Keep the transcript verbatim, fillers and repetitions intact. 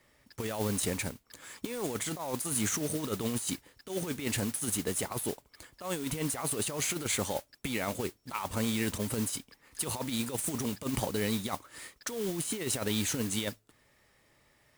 不要问前程，因为我知道自己疏忽的东西都会变成自己的枷锁。当有一天枷锁消失的时候，必然会大鹏一日同风起，就好比一个负重奔跑的人一样，重物卸下的一瞬间，